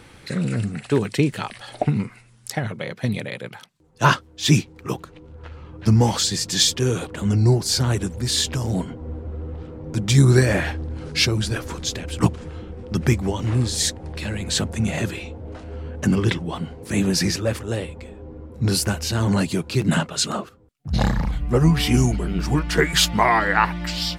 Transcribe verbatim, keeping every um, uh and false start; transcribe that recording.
To a teacup. Hmm. Terribly opinionated. Ah, see, look. The moss is disturbed on the north side of this stone. The dew there shows their footsteps. Look, the big one is carrying something heavy, and the little one favors his left leg. Does that sound like your kidnappers, love? Those humans will taste my axe.